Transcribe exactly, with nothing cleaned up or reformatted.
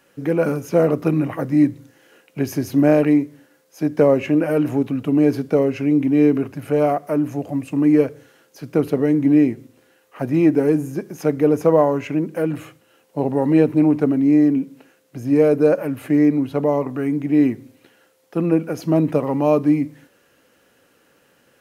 جالها سعر طن الحديد الاستثماري ستة وعشرين ألف وتلتمية وستة وعشرين جنيه بارتفاع ألف وخمسمية ستة وسبعين جنيه. حديد عز سجل سبعة وعشرين ألف وأربعمية اتنين وتمانين بزيادة ألفين وسبعة وأربعين جنيه. طن الأسمنت الرمادي